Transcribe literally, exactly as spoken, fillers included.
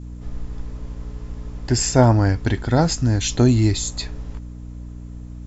ты самое прекрасное что есть